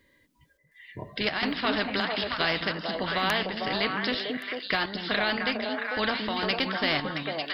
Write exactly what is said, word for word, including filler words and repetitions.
Die einfache Blattspreite ist oval bis elliptisch, ganzrandig oder vorne gezähnt.